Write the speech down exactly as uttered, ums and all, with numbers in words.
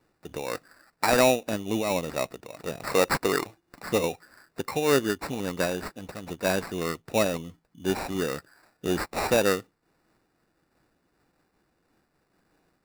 the door. Idle and Llewellyn is out the door. Yeah, so that's three. So the core of your team, guys, in terms of guys who are playing this year, is Setter,